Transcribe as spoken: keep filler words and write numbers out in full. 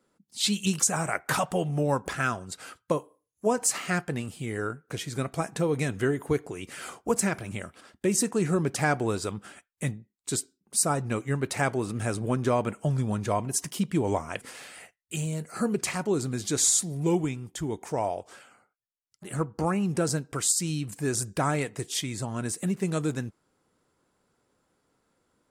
she ekes out a couple more pounds. But what's happening here, because she's going to plateau again very quickly, what's happening here? Basically, her metabolism, and just side note, your metabolism has one job and only one job, and it's to keep you alive. And her metabolism is just slowing to a crawl. Her brain doesn't perceive this diet that she's on as anything other than